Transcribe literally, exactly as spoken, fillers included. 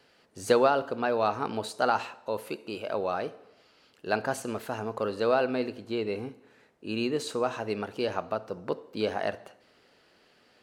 زوال كما يواها مصطلح أو فقه أواي لانكاس ما فهم كور زوال ما يلك جيده يريد الصباح هذه مركية هبط بط يها إرت